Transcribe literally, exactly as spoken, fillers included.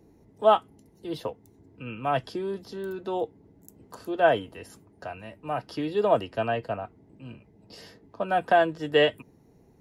は、よいしょ。うん、まあきゅうじゅうどくらいですかね。まあきゅうじゅうどまでいかないかな。うん。こんな感じで、